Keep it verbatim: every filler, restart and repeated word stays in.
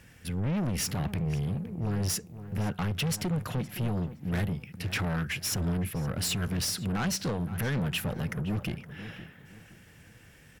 really stopping me was that I just didn't quite feel ready to charge someone for a service when I still very much felt like a rookie.